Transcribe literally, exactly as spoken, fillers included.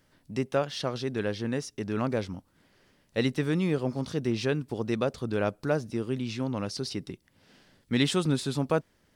d'État chargée de la jeunesse et de l'engagement. Elle était venue y rencontrer des jeunes pour débattre de la place des religions dans la société. Mais les choses ne se sont pas